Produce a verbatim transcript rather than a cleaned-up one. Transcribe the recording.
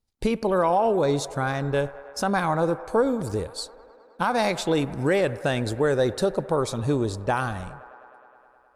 People are always trying to somehow or another prove this. I've actually read things where they took a person who was dying